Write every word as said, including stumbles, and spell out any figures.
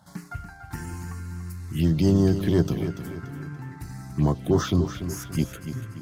Евгения Кретова. Макошин скит.